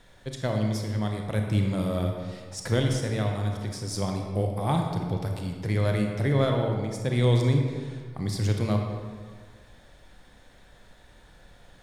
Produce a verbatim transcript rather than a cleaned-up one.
Počka, oni myslím, že mali predtým uh, skvelý seriál na Netflixe zvaný O A, ktorý bol taký thrillery, thriller, mysteriózny a myslím, že tu na